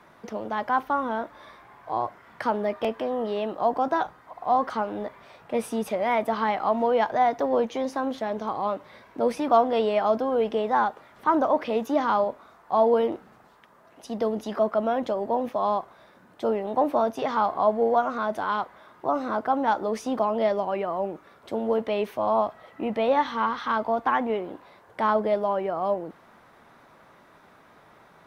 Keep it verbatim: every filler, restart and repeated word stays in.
同大家分享我勤力嘅經驗。我覺得我勤力嘅事情咧，就係我每日咧都會專心上堂，老師講嘅嘢我都會記得。返到屋企之後，我會自動自覺咁樣做功課。做完功課之後，我會温下習，温下今日老師講嘅內容，仲會備課，預備一下下個單元教嘅內容。